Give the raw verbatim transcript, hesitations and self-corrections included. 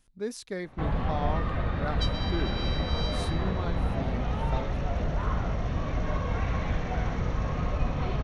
This gave me hard and rough food. Soon my feet felt